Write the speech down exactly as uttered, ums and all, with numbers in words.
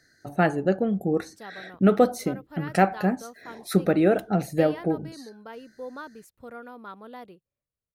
La fase de concurs no pot ser, en cap cas, superior als deu punts.